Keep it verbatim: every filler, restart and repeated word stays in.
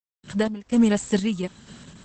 استخدام الكاميرا السرية.